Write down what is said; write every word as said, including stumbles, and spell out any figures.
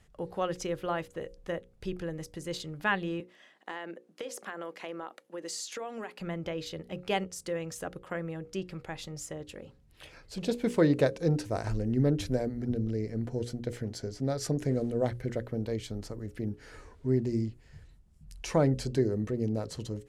or quality of life that, that people in this position value, um, this panel came up with a strong recommendation against doing subacromial decompression surgery. So just before you get into that, Helen, you mentioned there are minimally important differences, and that's something on the RAPID recommendations that we've been really trying to do and bring in that sort of